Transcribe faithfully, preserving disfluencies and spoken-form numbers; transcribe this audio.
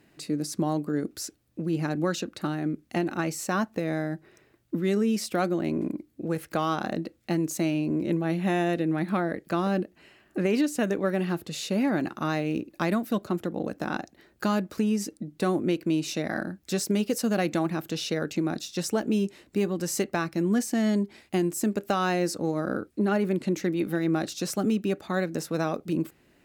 to the small groups, we had worship time, and I sat there really struggling with God and saying in my head and my heart, God, they just said that we're going to have to share, and I, I don't feel comfortable with that. God, please don't make me share. Just make it so that I don't have to share too much. Just let me be able to sit back and listen and sympathize or not even contribute very much. Just let me be a part of this without being